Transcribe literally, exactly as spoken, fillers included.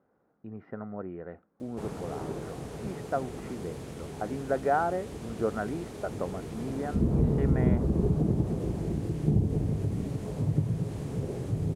iniziano a morire uno dopo l'altro. Chi sta uccidendo? Ad indagare un giornalista, Thomas Millian, insieme